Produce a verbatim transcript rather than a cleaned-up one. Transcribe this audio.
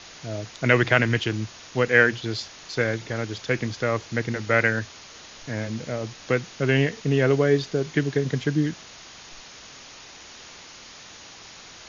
Uh, I know we kind of mentioned what Eric just said, kind of just taking stuff, making it better. And uh, but are there any, any other ways that people can contribute?